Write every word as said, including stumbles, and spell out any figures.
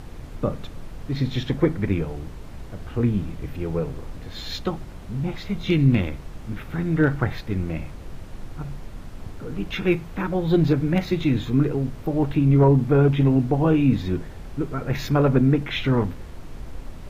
But this is just a quick video, a plea if you will, to stop messaging me and friend requesting me. I've got literally thousands of messages from little fourteen year old virginal boys who look like they smell of a mixture of